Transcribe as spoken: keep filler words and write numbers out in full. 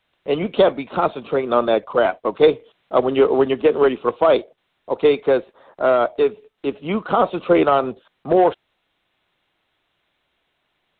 and you can't be concentrating on that crap, okay? Uh, when you're when you're getting ready for a fight, okay? Because uh, if if you concentrate on more